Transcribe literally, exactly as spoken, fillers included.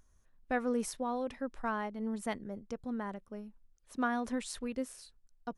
Beverly swallowed her pride and resentment diplomatically, smiled her sweetest